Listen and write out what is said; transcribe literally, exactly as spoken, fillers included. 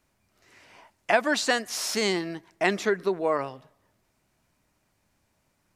Ever since sin entered the world,